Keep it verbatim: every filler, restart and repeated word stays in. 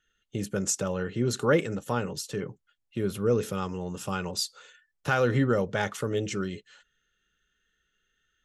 He's been stellar. He was great in the finals too. He was really phenomenal in the finals. Tyler Herro back from injury.